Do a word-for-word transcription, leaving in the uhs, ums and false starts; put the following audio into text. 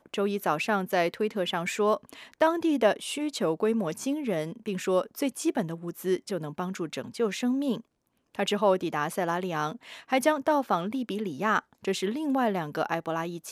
周一早上在推特上说，当地的需求规模惊人，并说最基本的物资就能帮助拯救生命。他之后抵达塞拉利昂，还将到访利比里亚，这是另外两个埃博拉疫情